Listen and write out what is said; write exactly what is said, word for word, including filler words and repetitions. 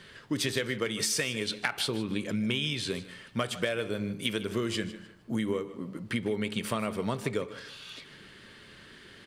which, as everybody is saying, is absolutely amazing, much better than even the version we were, people were making fun of a month ago.